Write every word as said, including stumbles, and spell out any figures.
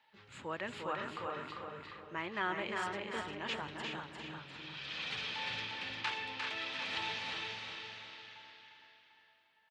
Vor den Vorhang. Mein Name ist Verena Schwarzer.